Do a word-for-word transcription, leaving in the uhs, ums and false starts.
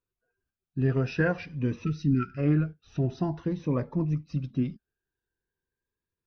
Les recherches de Saucina Hale sont centrées sur la conductivité.